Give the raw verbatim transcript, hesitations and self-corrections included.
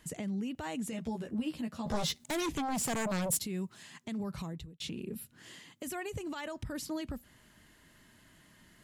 and lead by example that we can accomplish anything we set our minds to and work hard to achieve. Is there anything vital personally, professionally,